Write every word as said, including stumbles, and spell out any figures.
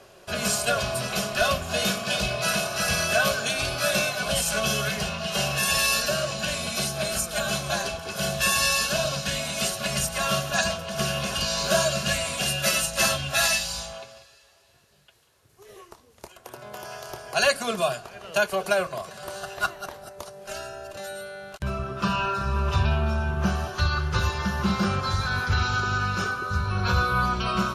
Allez, Kullberg. Tack för applåderna.